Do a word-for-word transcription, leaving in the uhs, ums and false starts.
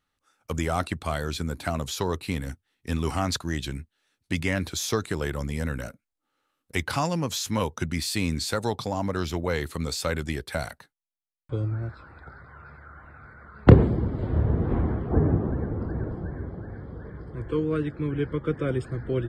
of the occupiers in the town of Sorokina in Luhansk region began to circulate on the internet. A column of smoke could be seen several kilometers away from the site of the attack. А то, Владик, мы покатались на поле.